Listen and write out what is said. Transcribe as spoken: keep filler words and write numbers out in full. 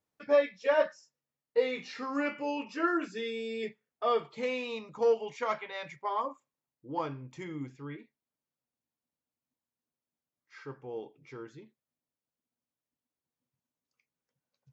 Winnipeg Jets, a triple jersey of Kane, Kovalchuk, and Antropov. One, two, three. Triple jersey.